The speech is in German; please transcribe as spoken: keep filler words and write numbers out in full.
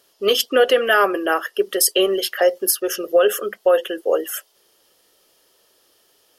Nicht nur dem Namen nach gibt es Ähnlichkeiten zwischen Wolf und Beutelwolf.